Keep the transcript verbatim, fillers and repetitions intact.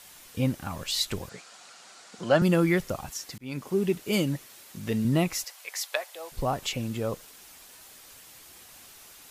in our story. Let me know your thoughts to be included in the next Expecto Plot Changeo